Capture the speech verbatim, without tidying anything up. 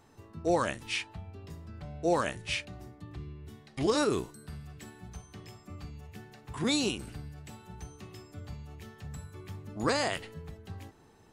orange, orange. Blue, green, red,